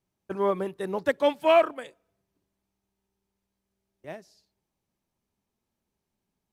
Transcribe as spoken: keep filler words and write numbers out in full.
nuevamente, no te conformes. Yes.